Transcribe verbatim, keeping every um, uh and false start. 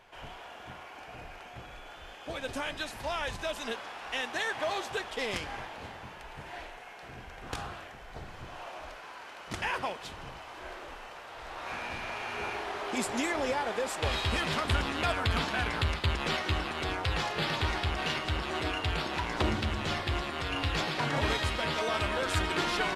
Boy, the time just flies, doesn't it? And there goes the king. Ouch! He's nearly out of this one. Here comes another competitor. I would expect a lot of mercy to be shown